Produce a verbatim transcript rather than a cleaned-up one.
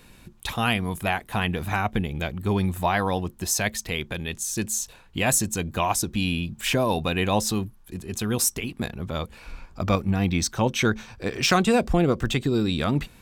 time of that kind of happening, that going viral with the sex tape. And it's, it's yes, it's a gossipy show, but it also, it, it's a real statement about about nineties culture. Uh, Sean, to that point about particularly young people,